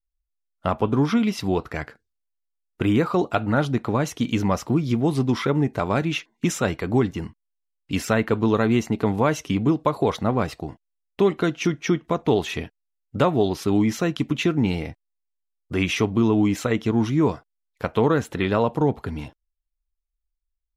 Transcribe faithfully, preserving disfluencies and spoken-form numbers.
А подружились вот как. Приехал однажды к Ваське из Москвы его задушевный товарищ Исайка Гольдин. Исайка был ровесником Васьки и был похож на Ваську, только чуть-чуть потолще, да волосы у Исайки почернее. Да еще было у Исайки ружье, которое стреляло пробками.